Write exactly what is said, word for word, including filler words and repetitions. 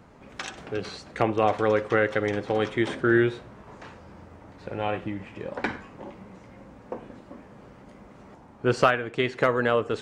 This comes off really quick. I mean, it's only two screws, so not a huge deal. This side of the case cover, now that this